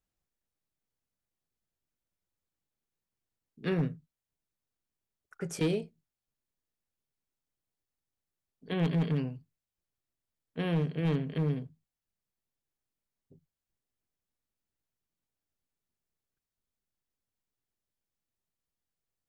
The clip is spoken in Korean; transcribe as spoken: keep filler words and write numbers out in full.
응, 그치? 응, 응, 응, 응, 응, 응.